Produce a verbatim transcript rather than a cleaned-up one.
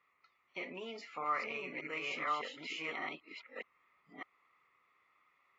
it means for a relationship to be